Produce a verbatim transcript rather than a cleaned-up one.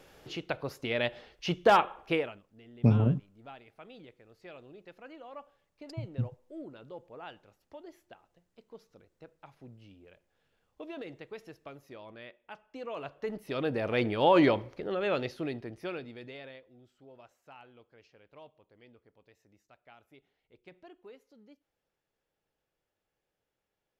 città costiere, città che erano nelle mani uh-huh. di varie famiglie che non si erano unite fra di loro, che vennero una dopo l'altra spodestate e costrette a fuggire. Ovviamente questa espansione attirò l'attenzione del regno Oyo, che non aveva nessuna intenzione di vedere un suo vassallo crescere troppo, temendo che potesse distaccarsi, e che per questo